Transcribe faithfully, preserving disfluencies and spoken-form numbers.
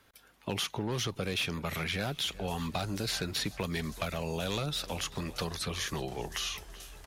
Els colors apareixen barrejats o en bandes sensiblement paral·leles als contorns dels núvols.